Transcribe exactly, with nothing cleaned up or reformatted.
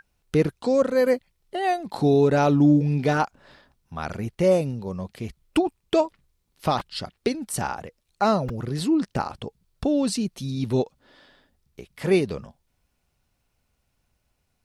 percorrere è ancora lunga, ma ritengono che tutto faccia pensare a un risultato positivo e credono